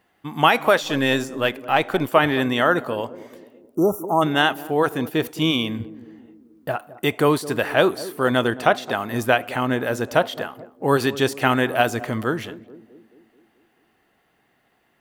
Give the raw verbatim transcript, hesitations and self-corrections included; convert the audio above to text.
My question is, like, I couldn't find it in the article. If on that fourth and fifteen, uh, it goes to the house for another touchdown, is that counted as a touchdown? Or is it just counted as a conversion?